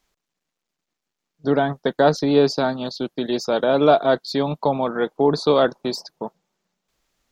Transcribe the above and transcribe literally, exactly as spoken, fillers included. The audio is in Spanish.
Durante casi diez años utilizará la acción como recurso artístico.